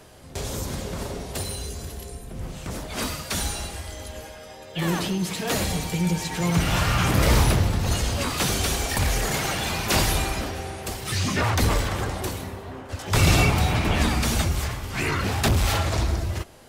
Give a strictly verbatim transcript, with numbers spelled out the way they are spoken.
Blue team's turret has been destroyed.